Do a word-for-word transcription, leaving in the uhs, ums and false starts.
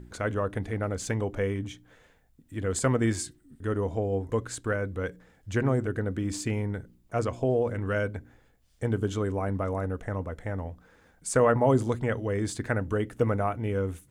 Side-draw contained on a single page. You know, some of these go to a whole book spread, but generally they're going to be seen as a whole and read individually line by line or panel by panel. So I'm always looking at ways to kind of break the monotony of